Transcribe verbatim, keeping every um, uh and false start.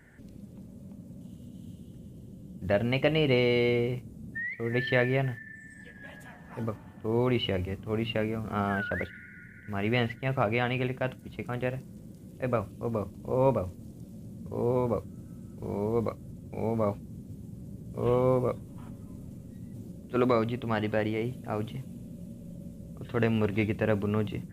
डरने का नहीं रे, थोड़ी सी आ गया ना, थोड़ी सी आ गया, थोड़ी सी आ गया। हाँ शाबाश, हमारी भैंस की आगे आने के लिए कहा, तो पीछे कहाँ जा रहा है? ए बाऊ, ओ बाऊ, ओ बाऊ, ओ बाऊ, ओ बाऊ, ओ बाऊ, ओ बाऊ। चलो बाऊ जी, तुम्हारी बारी आई, आओ जी, थोड़े मुर्गे की तरह बुनो जी।